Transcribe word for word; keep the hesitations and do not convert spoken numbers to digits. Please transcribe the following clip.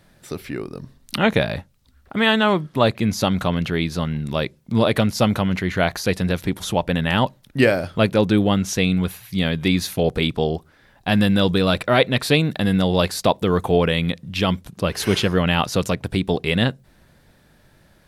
It's a few of them. Okay. I mean, I know, like, in some commentaries on, like, like on some commentary tracks, they tend to have people swap in and out. Yeah. Like, they'll do one scene with, you know, these four people, and then they'll be like, all right, next scene, and then they'll, like, stop the recording, jump, like, switch everyone out, so it's, like, the people in it.